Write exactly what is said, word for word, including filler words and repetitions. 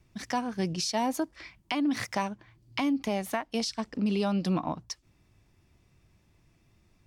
מחקר הרגישה הזאת, אין מחקר, אין תזה, יש רק מיליון דמעות.